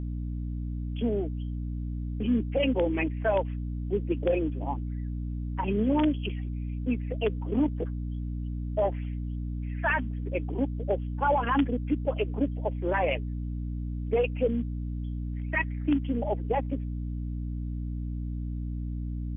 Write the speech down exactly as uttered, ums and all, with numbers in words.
to entangle myself with the goings on. I knew it's, it's a group of thugs, a group of power-hungry people, a group of liars. They can start thinking of justice